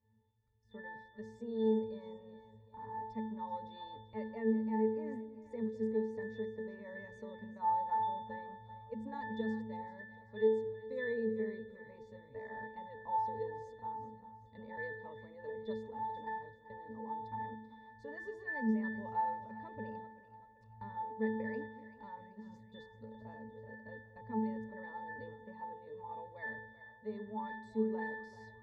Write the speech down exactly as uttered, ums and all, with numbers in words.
sort of the scene in uh, technology, and, and, and it is San Francisco-centric, the Bay Area, Silicon Valley, that whole thing. It's not just there, but it's very, very pervasive there, and it also is um, an area of California that I just left and I have been in a long time. So this is an example of a company, um, Rentberry. Um, this is just a, a, a company that's been around, and they, they have a new model where they want to let